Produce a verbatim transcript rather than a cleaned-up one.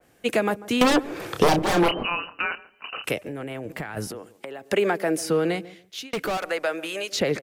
Domenica mattina l'abbiamo... che non è un caso, è la prima canzone, ci ricorda ai bambini, c'è il